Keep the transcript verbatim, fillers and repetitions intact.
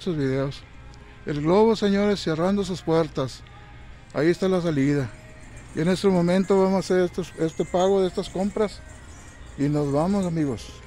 Sus videos. El globo, señores, cerrando sus puertas. Ahí está la salida. Y en este momento vamos a hacer estos, este pago de estas compras y nos vamos, amigos.